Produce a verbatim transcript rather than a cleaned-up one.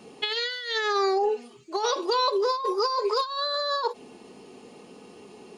Go, go, go, go, go!